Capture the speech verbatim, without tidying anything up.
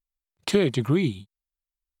To a degree.